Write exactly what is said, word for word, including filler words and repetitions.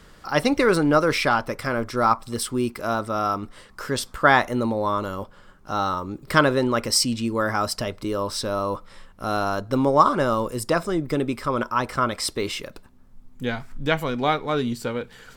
I think there was another shot that kind of dropped this week of um, Chris Pratt in the Milano, um, kind of in like a C G warehouse type deal. So uh, the Milano is definitely going to become an iconic spaceship. Yeah, definitely. A lot, a lot of use of it.